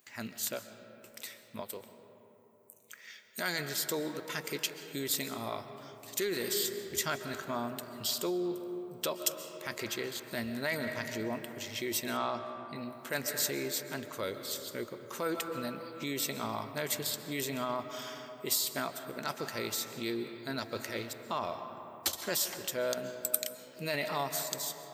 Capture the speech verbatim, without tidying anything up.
cancer model. Now I'm going to install the package using R. To do this, we type in the command install dot packages, then the name of the package we want, which is using R, in parentheses and quotes. So we've got a quote and then using R. Notice using R is spelt with an uppercase U and an uppercase R. Press return, and then it asks us